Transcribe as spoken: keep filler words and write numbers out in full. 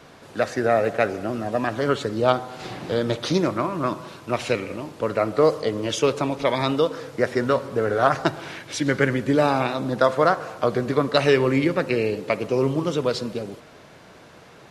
la ciudad de Cádiz, ¿no? Nada más lejos, sería eh, mezquino, ¿no? No, no hacerlo, ¿no? Por tanto, en eso estamos trabajando y haciendo, de verdad, si me permitís la metáfora, auténtico encaje de bolillo para que, para que todo el mundo se pueda sentir a gusto.